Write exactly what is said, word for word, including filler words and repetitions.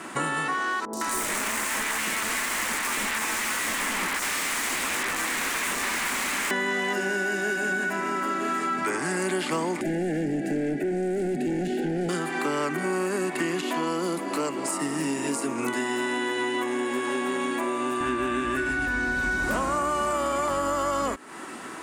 бір жалт етіп өте шыққан өте шыққан сезімде